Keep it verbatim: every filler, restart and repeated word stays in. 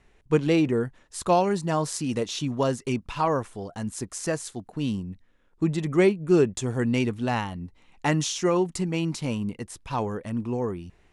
But later, scholars now see that she was a powerful and successful queen who did great good to her native land and strove to maintain its power and glory.